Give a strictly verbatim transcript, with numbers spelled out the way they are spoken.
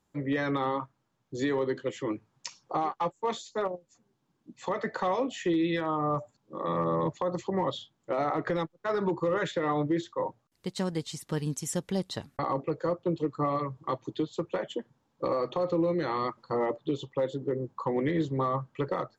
în Viena ziua de Crăciun. A, a fost uh, foarte cald și uh, uh, foarte frumos. Uh, când am plecat în București era un visco. De ce au decis părinții să plece? Au plecat pentru că a putut să plece. Uh, toată lumea care a putut să plece din comunism a plecat.